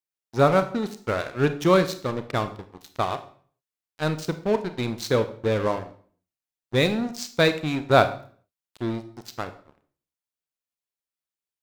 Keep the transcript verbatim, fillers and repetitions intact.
Zarathustra rejoiced on account of the sight, and supported himself thereon. Then spake he thus to his disciples.